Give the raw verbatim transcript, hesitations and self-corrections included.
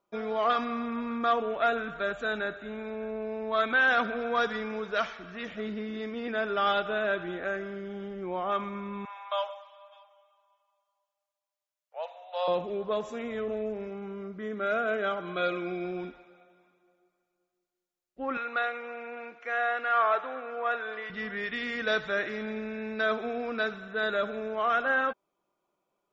يعمر ألف سنة وما هو بمزحزحه من العذاب أن يعمر والله بصير بما يعملون قل من كان عدوا لجبريل فإنه نزله على